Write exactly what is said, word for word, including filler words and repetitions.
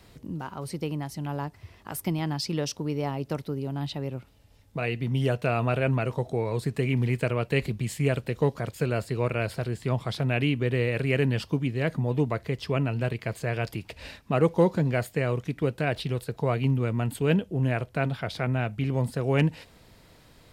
ba, Auzitegi Nazionalak azkenean asilo eskubidea aitortu diona, Xabier. Bai, bi mila hamarrean Marokoko auzitegi militar batek biziarteko kartzela zigorra ezarri zion Hasanari bere herriaren eskubideak modu baketsuan aldarrikatzeagatik. Marokok gaztea aurkitu eta atxilotzeko agindu eman zuen, une hartan Hasana Bilbon zegoen